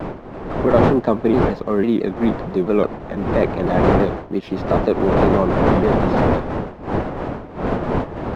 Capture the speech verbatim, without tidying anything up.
production company has already agreed to develop and back an idea which he started working on earlier this year.